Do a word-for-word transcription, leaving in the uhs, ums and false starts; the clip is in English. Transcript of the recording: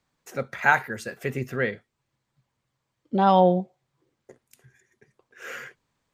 To the Packers at fifty-three. No.